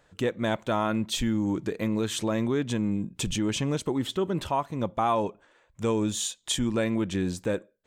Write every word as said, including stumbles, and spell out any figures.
get mapped on to the English language and to Jewish English, but we've still been talking about those two languages that